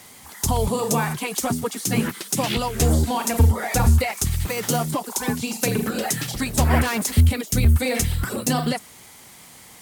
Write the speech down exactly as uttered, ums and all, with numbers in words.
Whole hood wide, can't trust what you say. Talk low, move smart, never brag about stacks. Feds love talking, three G's faded blood. Street talk all nines, chemistry and fear. Cutting up left.